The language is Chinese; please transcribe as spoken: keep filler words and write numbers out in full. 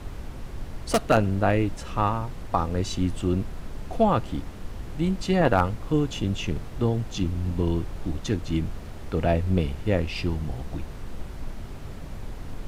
撒旦来查房的时阵，看去恁这人好亲像拢真无负责任，就来骂遐小魔鬼。